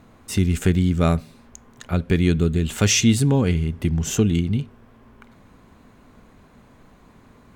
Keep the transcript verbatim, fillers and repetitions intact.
Si riferiva al periodo del fascismo e di Mussolini.